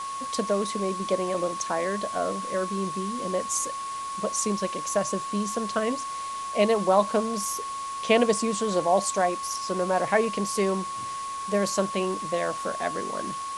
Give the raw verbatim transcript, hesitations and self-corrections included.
to those who may be getting a little tired of Airbnb and it's what seems like excessive fees sometimes. And it welcomes cannabis users of all stripes. So no matter how you consume, there's something there for everyone.